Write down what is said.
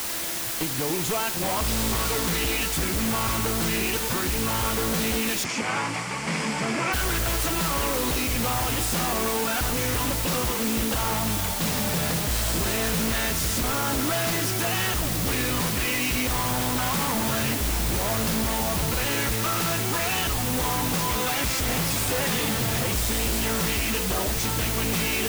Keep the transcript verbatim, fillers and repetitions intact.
It goes like one margarita, two margarita, three margarita shot. Worry about tomorrow, leave all your sorrow out here on the floating dock. When that sun lays down, we'll be on our way. One more barefoot round, one more last chance to say, hey senorita, don't you think we need